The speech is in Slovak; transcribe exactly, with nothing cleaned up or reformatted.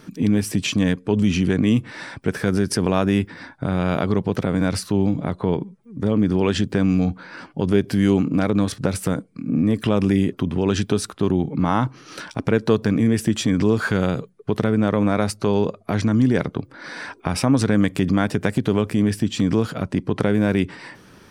investične podvyživení. Predchádzajúce vlády agropotravinárstvu ako veľmi dôležitému odvetviu národného hospodárstva nekladli tú dôležitosť, ktorú má, a preto ten investičný dlh potravinárov narastol až na miliardu. A samozrejme, keď máte takýto veľký investičný dlh a tí potravinári